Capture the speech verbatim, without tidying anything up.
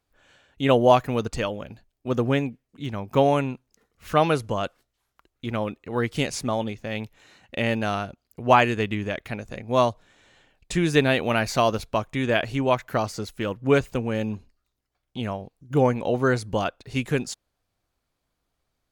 you know, walking with a tailwind, with the wind, you know, going from his butt, you know, where he can't smell anything. And uh, why did they do that kind of thing? Well, Tuesday night when I saw this buck do that, he walked across this field with the wind, you know, going over his butt. He couldn't